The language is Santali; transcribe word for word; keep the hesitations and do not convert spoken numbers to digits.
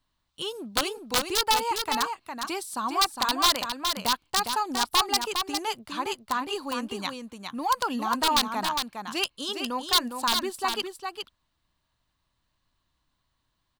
ᱤᱧ ᱵᱟᱹᱧ ᱯᱟᱹᱛᱭᱟᱹᱣ ᱫᱟᱲᱮᱭᱟᱜ ᱠᱟᱱᱟ ᱡᱮ ᱥᱟᱶᱟᱨ ᱛᱟᱞᱢᱟ ᱨᱮ ᱰᱟᱠᱛᱟᱨ ᱥᱟᱶ ᱧᱟᱯᱟᱢ ᱞᱟᱹᱜᱤᱫ ᱛᱤᱱᱟᱹᱜ ᱜᱷᱟᱹᱲᱤᱡ ᱛᱟᱸᱜᱤ ᱦᱩᱭᱮᱱ ᱛᱤᱧᱟ ᱾ ᱱᱚᱶᱟ ᱫᱚ ᱞᱟᱸᱫᱟᱣᱟᱱ ᱠᱟᱱᱟ ᱡᱮ ᱤᱧ ᱱᱚᱝᱠᱟᱱ ᱥᱟᱨᱵᱷᱤᱥ ᱞᱟᱹᱜᱤᱫ